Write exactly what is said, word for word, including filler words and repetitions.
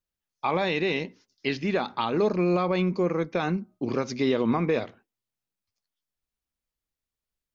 Hala ere, ez dira alor labainkorretan urrats gehiago eman behar.